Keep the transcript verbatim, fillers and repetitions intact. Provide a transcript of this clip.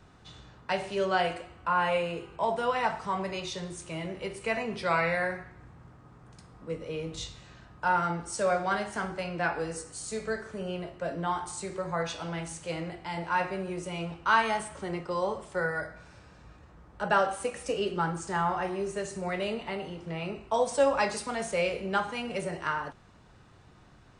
I feel like I, although I have combination skin, it's getting drier with age. Um, so I wanted something that was super clean, but not super harsh on my skin. And I've been using I S Clinical for about six to eight months now. I use this morning and evening. Also, I just want to say nothing is an ad.